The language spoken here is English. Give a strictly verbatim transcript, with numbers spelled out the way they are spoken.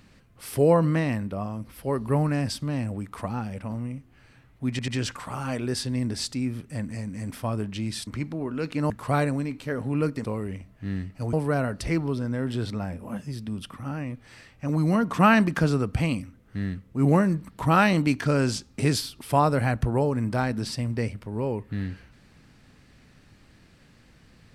Four men, dog. Four grown-ass men. We cried, homie. We just cried listening to Steve and, and, and Father G. People were looking, you know, cried, and we didn't care who looked at the story. Mm. And we over at our tables, and they were just like, why are these dudes crying? And we weren't crying because of the pain. Mm. We weren't crying because his father had paroled and died the same day he paroled. Mm.